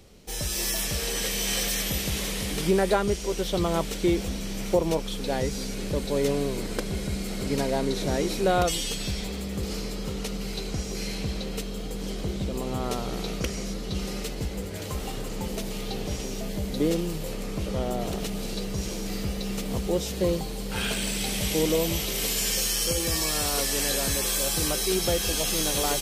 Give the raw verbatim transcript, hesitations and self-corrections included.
Ginagamit po to sa mga formworks guys. Ito po yung ginagamit sa slab, sa mga beam, sa mga poste, kulong. Ito yung mga ginagamit ko kasi matibay ito kasi na klase